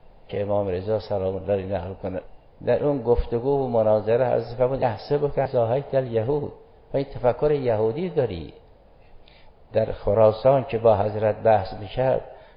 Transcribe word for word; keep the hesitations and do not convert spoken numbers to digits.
که امام رضا سلام الله علیه نقل کنه در اون گفتگو و مناظره عرض فرمود احسبک زاهیت الیهود و این تفکر یهودی داری. در خراسان که با حضرت بحث میکرد